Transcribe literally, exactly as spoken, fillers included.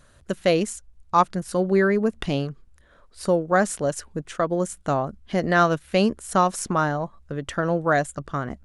The face, often so weary with pain, so restless with troublous thought, had now the faint, soft smile of eternal rest upon it.